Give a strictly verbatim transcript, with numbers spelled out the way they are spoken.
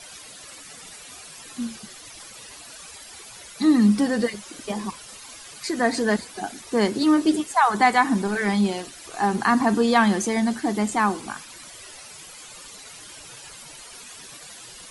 嗯嗯，对对对，特别好。是的，是的，是的，对，因为毕竟下午大家很多人也嗯安排不一样，有些人的课在下午嘛。